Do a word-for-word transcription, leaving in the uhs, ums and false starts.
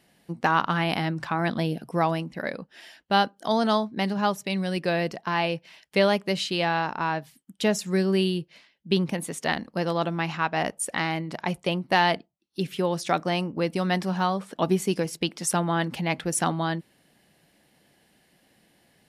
that I am currently growing through. But all in all, mental health's been really good. I feel like this year I've just really been consistent with a lot of my habits. And I think that if you're struggling with your mental health, obviously go speak to someone, connect with someone.